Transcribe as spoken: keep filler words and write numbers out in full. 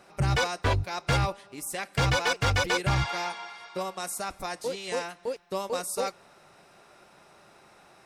braba do Cabral, e se acabar na piroca, toma safadinha, toma só